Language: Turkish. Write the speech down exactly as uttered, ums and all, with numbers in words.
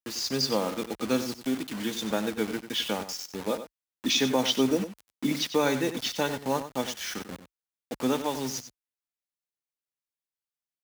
ismimiz vardı. O kadar zıplıyordu ki biliyorsun bende böbrek taşı rahatsızlığı var. İşe başladım. İlk bir ayda iki tane falan taş düşürdüm. O kadar fazla zıplıyordum